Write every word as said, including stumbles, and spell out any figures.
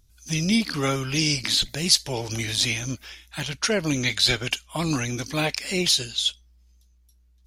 The Negro Leagues Baseball Museum had a traveling exhibit honoring the Black Aces.